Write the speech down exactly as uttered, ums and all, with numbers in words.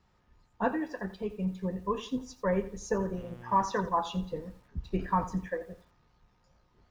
Others are taken to an Ocean Spray facility in Prosser, Washington, to be concentrated.